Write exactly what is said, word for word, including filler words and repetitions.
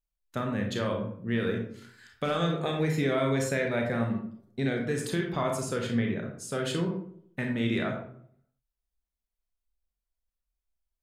done their job, really. But I'm, I'm with you. I always say, like, um, you know, there's two parts of social media, social and media.